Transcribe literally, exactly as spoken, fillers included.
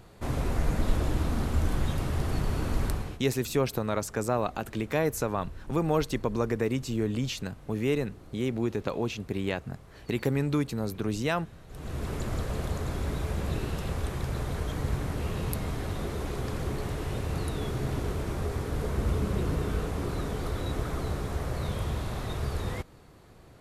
Если все, что она рассказала, откликается вам, вы можете поблагодарить ее лично. Уверен, ей будет это очень приятно. Рекомендуйте нас друзьям.